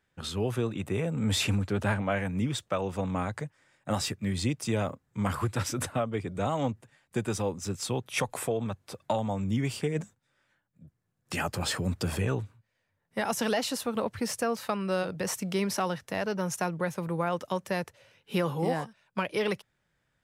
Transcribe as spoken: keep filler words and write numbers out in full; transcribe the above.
Zoveel ideeën, misschien moeten we daar maar een nieuw spel van maken. En als je het nu ziet, ja, maar goed dat ze dat hebben gedaan, want dit is al, zit zo chockvol met allemaal nieuwigheden. Ja, het was gewoon te veel. Ja, als er lijstjes worden opgesteld van de beste games aller tijden, dan staat Breath of the Wild altijd heel hoog. Ja. Maar eerlijk,